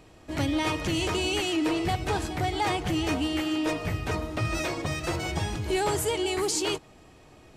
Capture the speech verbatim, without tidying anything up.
पला कीगी मिना पख पला कीगी योजली उशी